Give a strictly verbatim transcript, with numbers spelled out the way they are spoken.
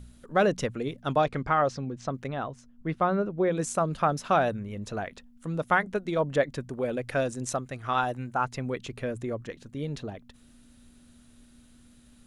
Relatively, and by comparison with something else, we find that the will is sometimes higher than the intellect, from the fact that the object of the will occurs in something higher than that in which occurs the object of the intellect.